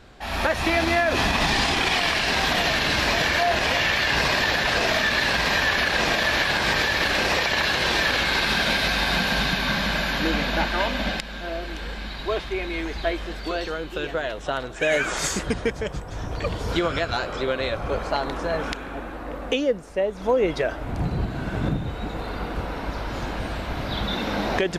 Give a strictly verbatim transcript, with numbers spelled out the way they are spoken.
S T M U! Moving back on. Um, worst D M U is Baker's worst. Your own third rail, Simon Says. You won't get that because you weren't here, but Simon Says. Ian says Voyager. Good to